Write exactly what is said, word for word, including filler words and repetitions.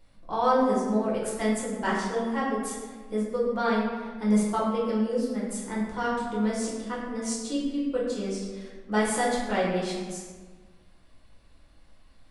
All his more expensive bachelor habits, his book buying, and his public amusements and thought domestic happiness cheaply purchased by such privations.